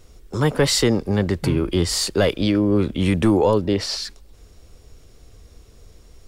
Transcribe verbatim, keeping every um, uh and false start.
My question another to you is like you you do all this